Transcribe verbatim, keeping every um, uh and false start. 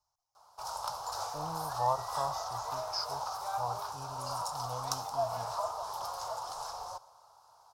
Unu vorto sufiĉus por ili neniigi.